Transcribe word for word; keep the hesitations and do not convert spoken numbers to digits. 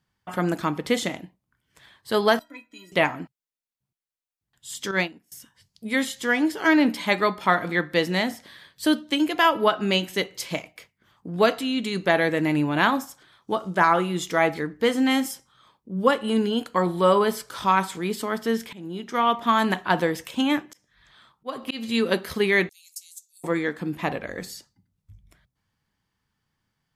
from the competition. So let's break these down. Strengths. Your strengths are an integral part of your business, so think about what makes it tick. What do you do better than anyone else? What values drive your business? What unique or lowest cost resources can you draw upon that others can't? What gives you a clear advantage over your competitors?